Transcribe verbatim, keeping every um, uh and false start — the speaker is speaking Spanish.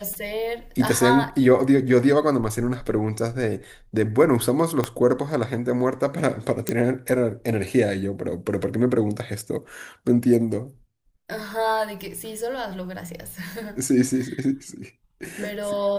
hacer, Y, te hacían, ajá, y yo, yo, yo odiaba cuando me hacían unas preguntas de, de, bueno, usamos los cuerpos de la gente muerta para, para tener ener- energía. Y yo, pero, pero ¿por qué me preguntas esto? No entiendo. ajá, de que sí, solo hazlo, gracias. Sí, sí, sí, sí. Sí. Pero